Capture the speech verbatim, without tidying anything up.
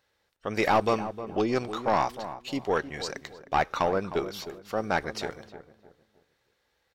From the album William Croft, Keyboard Music by Colin Booth from Magnitude.